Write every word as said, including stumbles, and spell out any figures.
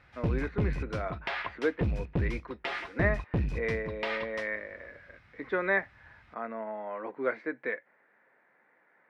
ウィル・スミスが全て持っていくっていうね、えー、一応ねあの録画してて、